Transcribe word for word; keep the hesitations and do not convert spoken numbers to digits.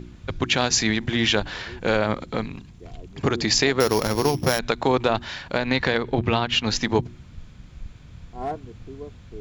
počasi bliža proti severu Evrope, tako da nekaj oblačnosti bo